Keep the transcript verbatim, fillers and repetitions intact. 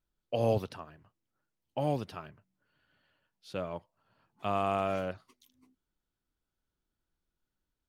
all the time, all the time. So, uh,